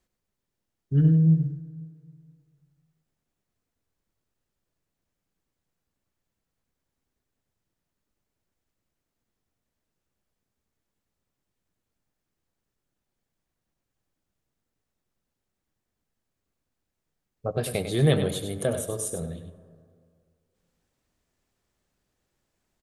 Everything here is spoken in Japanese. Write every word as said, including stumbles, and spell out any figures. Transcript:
うん。まあ確かにじゅうねんも一緒にいたらそうっすよね。